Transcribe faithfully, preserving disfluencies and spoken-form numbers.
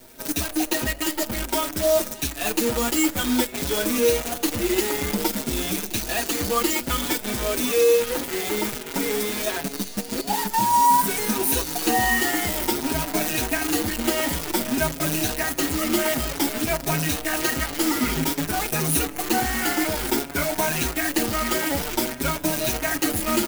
Everybody come make me jolly, everybody come make me jolly, nobody can live with me, nobody can control me, nobody can like me. I'm Superman, nobody can control me, nobody can control me.